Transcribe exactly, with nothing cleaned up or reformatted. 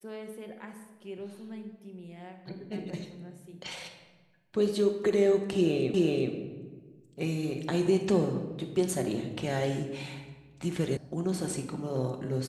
Eso debe ser asqueroso una intimidad con una persona así. Pues yo creo que, que, eh, hay de todo. Yo pensaría que hay diferentes, unos así como los